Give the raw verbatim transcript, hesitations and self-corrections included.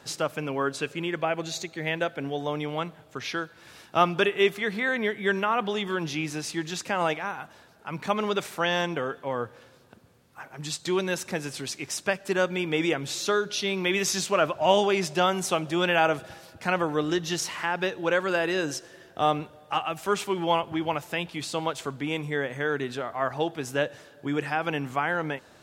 stuff in the Word. So if you need a Bible, just stick your hand up and we'll loan you one for sure. Um, but if you're here and you're, you're not a believer in Jesus, you're just kind of like, ah, I'm coming with a friend, or or I'm just doing this because it's expected of me. Maybe I'm searching. Maybe this is what I've always done, so I'm doing it out of kind of a religious habit, whatever that is. Um, uh, first, we want we want to thank you so much for being here at Heritage. Our, our hope is that we would have an environment